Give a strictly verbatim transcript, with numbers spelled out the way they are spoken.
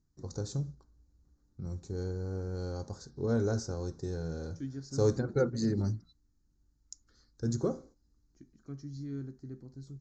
Déportation. Donc, euh, à part... ouais, là, ça aurait été, euh, Tu veux dire ça ça aurait été un peu abusé, ouais. T'as dit quoi? Tu- Quand tu dis euh, la téléportation,